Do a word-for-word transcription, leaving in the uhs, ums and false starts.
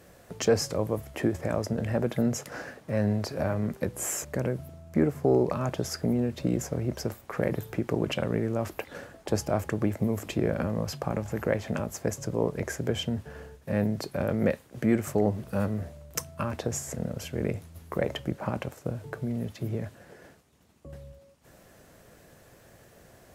just over two thousand inhabitants, and um, it's got a beautiful artist community, so heaps of creative people, which I really loved. Just after we've moved here, um, I was part of the Greytown Arts Festival exhibition and uh, met beautiful um, artists, and it was really great to be part of the community here.